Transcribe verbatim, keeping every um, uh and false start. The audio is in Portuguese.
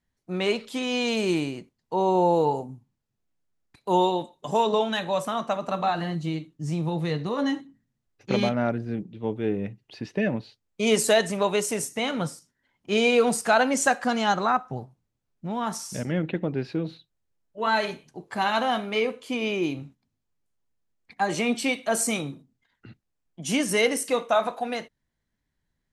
meio que o, o, rolou um negócio lá, eu tava trabalhando de desenvolvedor, né? Você trabalha na área de desenvolver sistemas? Isso, é desenvolver sistemas. E uns caras me sacanearam lá, pô. É Nossa. mesmo? O que aconteceu? Uai, o cara meio que. A gente, assim, diz eles que eu tava cometendo.